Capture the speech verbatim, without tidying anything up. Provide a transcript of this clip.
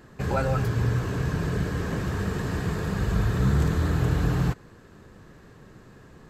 qua luôn.